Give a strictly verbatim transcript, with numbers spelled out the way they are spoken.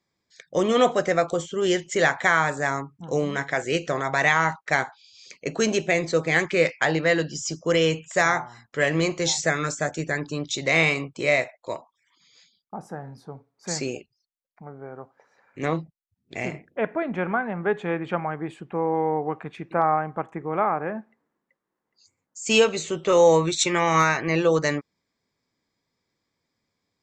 Ognuno poteva costruirsi la casa o Mhm. una casetta, una baracca e quindi penso che anche a livello di sicurezza Ah, probabilmente ci saranno stati tanti incidenti, ecco. ha senso, sì, è Sì, vero. no? Eh. Sì. E poi in Germania invece, diciamo, hai vissuto qualche città in particolare? Sì, io ho vissuto vicino a, nell'Odenwald